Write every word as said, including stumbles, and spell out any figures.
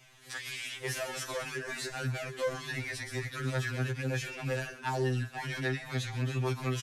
Estamos jugando el profesional, claro, todos los ligues, exdirectores nacionales, plena nacional, al puño le digo en segundos voy con los